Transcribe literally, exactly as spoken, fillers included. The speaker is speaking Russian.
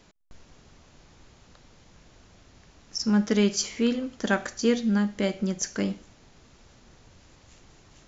смотреть фильм трактир на пятницкой